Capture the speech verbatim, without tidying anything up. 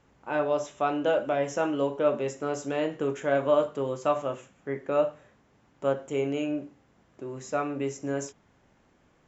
I was funded by some local businessmen to travel to South Africa pertaining to some business